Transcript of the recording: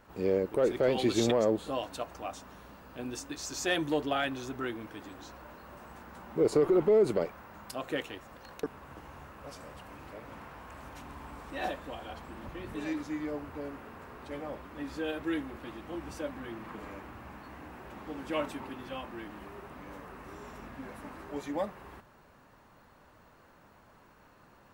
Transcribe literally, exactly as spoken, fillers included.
Yeah, great fancies in Wales. Oh, top class. And this, it's the same bloodlines as the Bergman pigeons. Well, let's look at the birds, mate. Okay, Keith. That's a nice pigeon, yeah, quite a nice pigeon, Keith. Is, yeah. he, is he the old um, Jane Austen? He's a uh, Bergman pigeon, one hundred percent Bergman pigeon. Yeah. Well, the majority of pigeons aren't Bergman. Yeah. Was he one?